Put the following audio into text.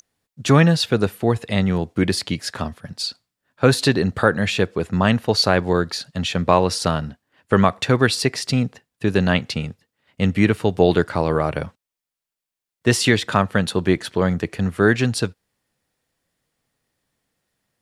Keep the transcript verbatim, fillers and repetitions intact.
Join us for the fourth annual Buddhist Geeks Conference, hosted in partnership with Mindful Cyborgs and Shambhala Sun from October sixteenth through the nineteenth in beautiful Boulder, Colorado. This year's conference will be exploring the convergence of